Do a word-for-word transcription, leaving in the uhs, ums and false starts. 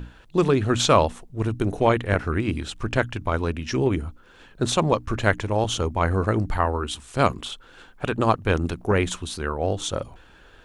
Lily herself would have been quite at her ease, protected by Lady Julia, and somewhat protected also by her own powers of fence, had it not been that Grace was there also.